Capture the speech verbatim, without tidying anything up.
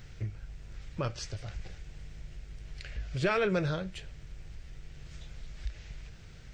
ما بتستفاد. رجعنا المنهج.